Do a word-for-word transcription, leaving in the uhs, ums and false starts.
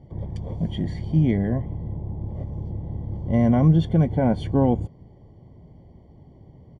which is here. And I'm just going to kind of scroll